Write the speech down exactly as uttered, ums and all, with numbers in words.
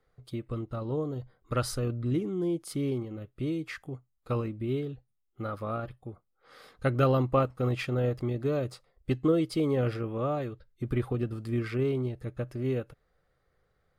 Такие панталоны бросают длинные тени на печку, колыбель, на Варьку. Когда лампадка начинает мигать, пятно и тени оживают и приходят в движение, как ответ.